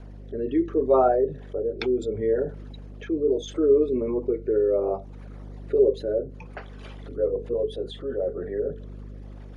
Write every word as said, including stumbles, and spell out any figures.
And they do provide, if I didn't lose them here, two little screws, and they look like they're uh, Phillips head. I'll grab a Phillips head screwdriver here.